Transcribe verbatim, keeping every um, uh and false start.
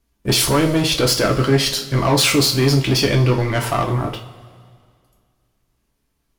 Ich freue mich, dass der Bericht im Ausschuss wesentliche Änderungen erfahren hat.